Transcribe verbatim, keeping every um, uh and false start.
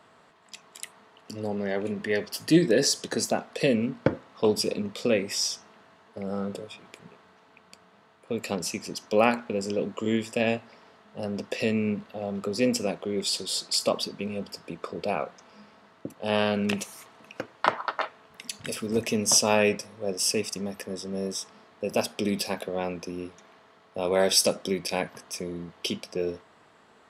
Normally I wouldn't be able to do this because that pin holds it in place. Uh, I don't know if you can, probably can't see because it's black, but there's a little groove there, and the pin um, goes into that groove, so it stops it being able to be pulled out. And if we look inside where the safety mechanism is, that's blue tack around the uh, where I've stuck blue tack to keep the